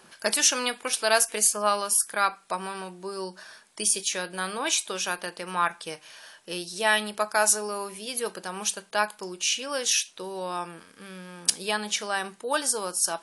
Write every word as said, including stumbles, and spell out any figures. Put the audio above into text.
Катюша мне в прошлый раз присылала скраб, по-моему, был «Тысяча одна ночь», тоже от этой марки. Я не показывала его в видео, потому что так получилось, что я начала им пользоваться,